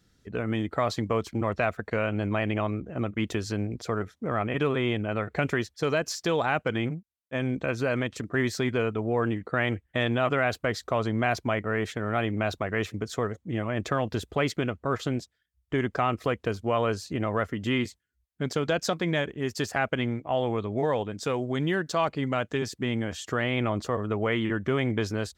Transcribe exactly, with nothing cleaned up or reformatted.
I mean, crossing boats from North Africa and then landing on, on the beaches in sort of around Italy and other countries. So that's still happening. And as I mentioned previously, the, the war in Ukraine and other aspects causing mass migration, or not even mass migration, but sort of, you know, internal displacement of persons due to conflict, as well as, you know, refugees. And so that's something that is just happening all over the world. And so when you're talking about this being a strain on sort of the way you're doing business,